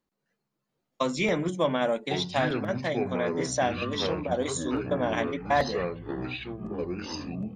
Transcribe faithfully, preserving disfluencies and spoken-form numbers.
بازی امروز با مراکش تقریبا تعیین کننده سرنوشتمون برای صعود به مرحله بعده.